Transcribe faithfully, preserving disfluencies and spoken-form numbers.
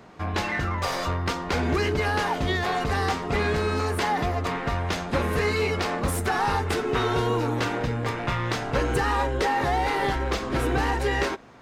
When you hear that music, your feet will start to move. The darkness is magic.